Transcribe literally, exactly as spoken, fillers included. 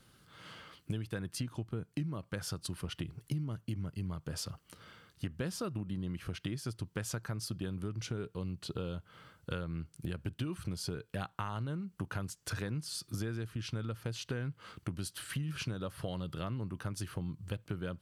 Nämlich deine Zielgruppe immer besser zu verstehen. Immer, immer, immer besser. Je besser du die nämlich verstehst, desto besser kannst du deren Wünsche und äh, ähm, ja, Bedürfnisse erahnen. Du kannst Trends sehr, sehr viel schneller feststellen. Du bist viel schneller vorne dran und du kannst dich vom Wettbewerb